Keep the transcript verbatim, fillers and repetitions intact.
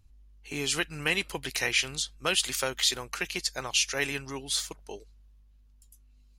He has written many publications, mostly focusing on cricket and Australian rules football.